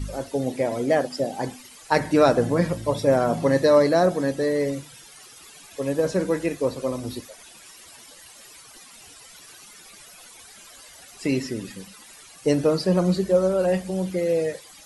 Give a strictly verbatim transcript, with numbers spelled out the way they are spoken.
a como que a bailar, o sea, ac- activate, pues, o sea, ponete a bailar, ponete, ponete a hacer cualquier cosa con la música. Sí, sí, sí. Entonces la música de ahora es como que